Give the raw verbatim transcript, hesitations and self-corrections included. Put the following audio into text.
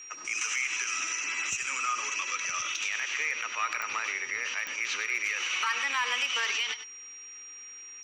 இந்த வீட்டில் ஜெனுவினான ஒரு நபர் யார்? எனக்கு என்ன பார்க்குற மாதிரி இருக்கு. And he is very real. வந்த நாள்ல இருந்து இப்போ வரைக்கும்